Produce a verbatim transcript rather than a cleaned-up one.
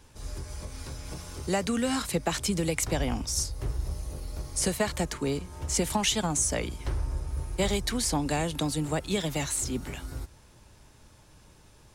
La douleur fait partie de l'expérience. Se faire tatouer, c'est franchir un seuil. Veretout s'engage dans une voie irréversible.